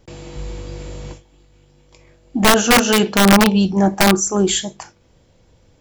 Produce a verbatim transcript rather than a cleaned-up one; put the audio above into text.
Да жужжит он, не видно, там слышит.